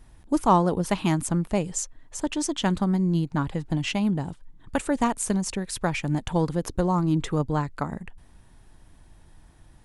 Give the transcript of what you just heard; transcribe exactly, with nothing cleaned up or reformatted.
Withal it was a handsome face, such as a gentleman need not have been ashamed of, but for that sinister expression that told of its belonging to a blackguard.